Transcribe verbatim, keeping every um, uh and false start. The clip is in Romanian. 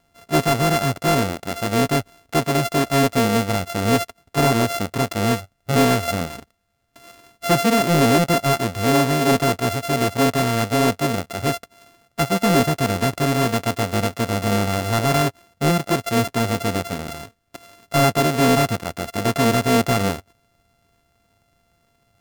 A favoarea actualului președinte, populistul anti-imigraționist pro-rusul procuror Miroslav. Sosirea iminentă a Udvinovei într-o poziție de frunte la radioul public București a fost anunțată redactorilor de către directorul general Havaral, miercuri cincisprezece decembrie. A apărut de îndată pretextul de candidatul internă.